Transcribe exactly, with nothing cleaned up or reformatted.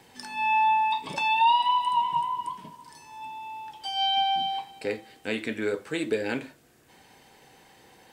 Okay, now you can do a pre-bend